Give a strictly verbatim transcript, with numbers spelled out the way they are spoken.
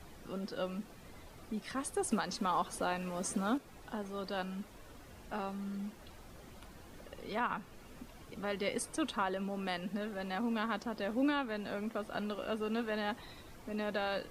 und ähm, wie krass das manchmal auch sein muss, ne? Also dann, ähm, ja, weil der ist total im Moment, ne? Wenn er Hunger hat, hat er Hunger, wenn irgendwas anderes, also ne, wenn er, wenn er da